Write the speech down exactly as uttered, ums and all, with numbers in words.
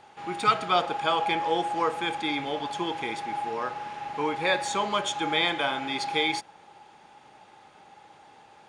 We've talked about the Pelican oh four fifty mobile tool case before, but we've had so much demand on these cases